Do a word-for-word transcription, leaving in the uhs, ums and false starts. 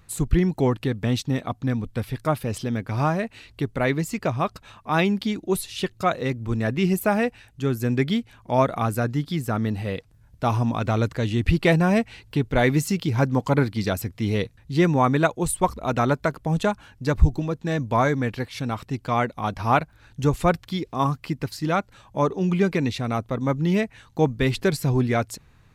Supreme court के bench ने अपने मुत्तफ़िक़ा फ़ैसले में कहा है कि प्राइवेसी का हक़ आइन की उस शिक़ का एक बुनियादी हिस्सा है जो ज़िंदगी और आज़ादी की ज़ामिन है। ताहम अदालत का ये भी कहना है कि प्राइवेसी की हद मुकर्रर की जा सकती है। ये मामला उस वक्त अदालत तक पहुंचा जब हुकूमत ने बायोमेट्रिक शनाख्ती कार्ड आधार, जो फ़र्द की आँख की तफसीलात और उंगलियों के निशानात पर मबनी है, को बेशतर सहूलियात